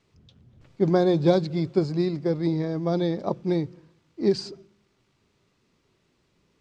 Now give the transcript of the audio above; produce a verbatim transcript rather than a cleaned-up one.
कि मैंने जज की तजलील करनी है, मैंने अपने इस